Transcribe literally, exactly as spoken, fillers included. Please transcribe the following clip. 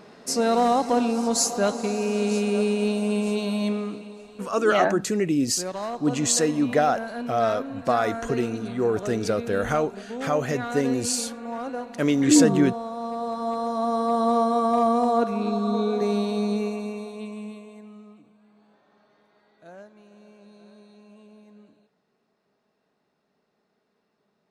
Other yeah. opportunities would you say you got uh, by putting your things out there? How how had things? I mean, you said you had.